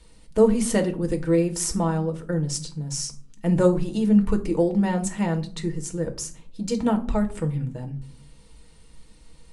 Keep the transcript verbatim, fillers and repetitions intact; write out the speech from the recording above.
though he said it with a grave smile of earnestness, and though he even put the old man's hand to his lips, he did not part from him then.